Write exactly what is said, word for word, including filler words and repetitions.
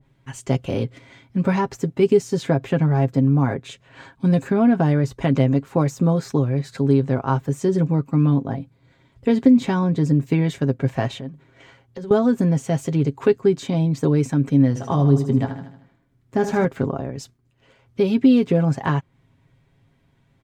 last decade, and perhaps the biggest disruption arrived in March, when the coronavirus pandemic forced most lawyers to leave their offices and work remotely. There's been challenges and fears for the profession, as well as the necessity to quickly change the way something has always been done. That's hard for lawyers. The A B A Journal's asked